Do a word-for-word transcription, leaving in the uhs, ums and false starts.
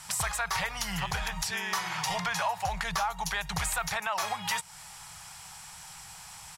Sag's halt Penny, Habilität. Rubbelt auf Onkel Dagobert, du bist ein Penner und gehst